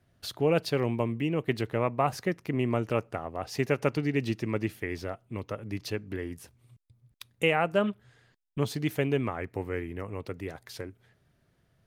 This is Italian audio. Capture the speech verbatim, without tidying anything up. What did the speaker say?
A scuola c'era un bambino che giocava a basket che mi maltrattava. Si è trattato di legittima difesa, nota, dice Blaze. E Adam non si difende mai, poverino, nota di Axel.